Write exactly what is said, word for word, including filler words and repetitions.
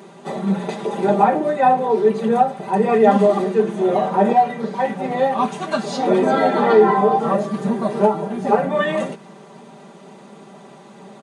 마이너리 하고 외치면 아리아리 한번 외쳐주세요. 아리아리 파이팅에 아 쳤다 씨. 마이너리